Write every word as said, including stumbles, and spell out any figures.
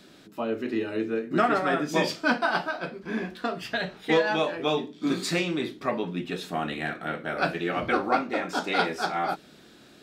via video that we no, just no, made no, this decision. Well, I'm joking. Well, well, well, the team is probably just finding out about our video. I better run downstairs. Uh,